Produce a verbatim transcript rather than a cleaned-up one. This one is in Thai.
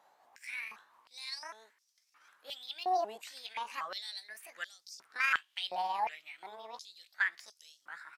ค่ะแล้วอย่างนี้ไม่มีวิธีไหมคะเวลาเรารู้สึกว่าเราคิดมากไปแล้วอะไรเงี้ยมันมีวิธีหยุดความคิดตัวเองป่ะคะ